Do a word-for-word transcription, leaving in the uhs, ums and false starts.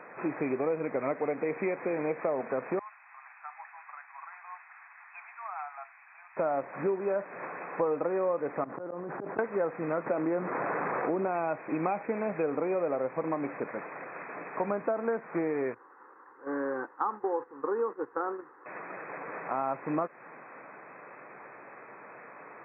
Sí, seguidores del canal cuarenta y siete, en esta ocasión estas lluvias por el río de San Pedro Mixtepec y al final también unas imágenes del río de la Reforma Mixtepec. Comentarles que eh, ambos ríos están a su máximo